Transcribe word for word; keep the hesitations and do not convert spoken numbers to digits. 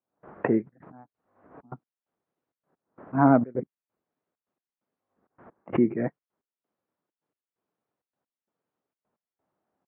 ठीक है। हाँ हाँ हाँ, बिल्कुल। ठीक है।